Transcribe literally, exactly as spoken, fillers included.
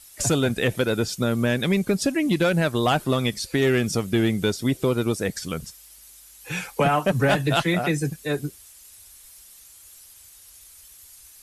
Excellent effort at a snowman. I mean, considering you don't have lifelong experience of doing this, we thought it was excellent. Well, Brad, the truth is that... Uh,